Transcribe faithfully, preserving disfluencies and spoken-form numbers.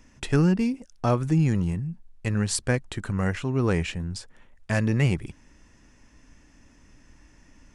Utility of the Union in respect to commercial relations and a navy.